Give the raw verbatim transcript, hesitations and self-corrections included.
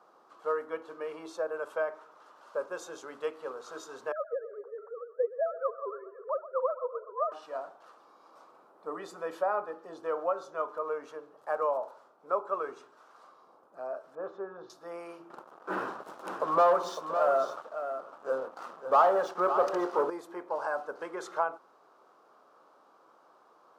very good to me. He said, in effect, that this is ridiculous. This is now Russia. The reason they found it is there was no collusion at all. No collusion. Uh, this is the most, most uh, the, the biased group biased of people. These people have the biggest con.